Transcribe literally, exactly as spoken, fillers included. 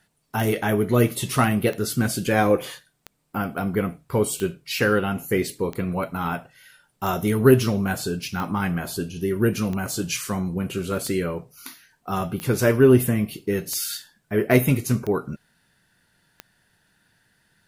I, I would like to try and get this message out. I'm, I'm going to post it, share it on Facebook and whatnot. Uh, the original message, not my message, the original message from Winters S E O, uh, because I really think it's, I, I think it's important.